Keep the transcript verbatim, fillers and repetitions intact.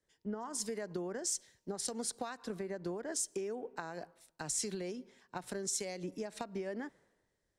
Nós, vereadoras, nós somos quatro vereadoras, eu, a, a Cirlei, a Franciele e a Fabiana,